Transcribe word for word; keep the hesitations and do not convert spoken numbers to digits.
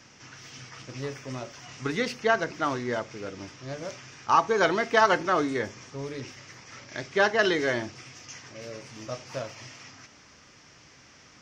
ब्रजेश कुमार। ब्रजेश, क्या घटना हुई है आपके घर में? घर? आपके घर में क्या घटना हुई है? चोरी। क्या क्या ले गए हैं? बक्सा।